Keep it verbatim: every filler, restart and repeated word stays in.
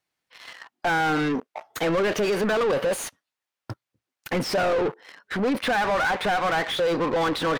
Um, and we're going to take Isabella with us. And so we've traveled, I traveled actually, we're going to North